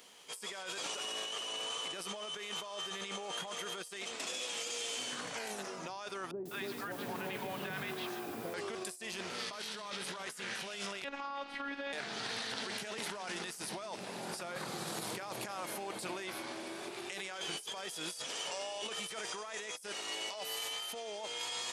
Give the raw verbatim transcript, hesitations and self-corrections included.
to go that he doesn't want to be involved in any more controversy. Neither of these groups want any more damage. A good decision, both drivers racing cleanly and hard through there. Rick Kelly's right in this as well, so Garth can't afford to leave any open spaces. Oh, look, he's got a great exit off four.